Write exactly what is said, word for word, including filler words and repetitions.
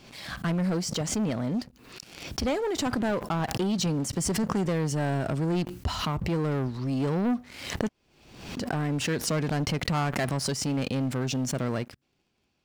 I'm your host, Jessie Nealand. Today I want to talk about uh, aging. Specifically, there's a, a really popular reel. I'm sure it started on TikTok. I've also seen it in versions that are like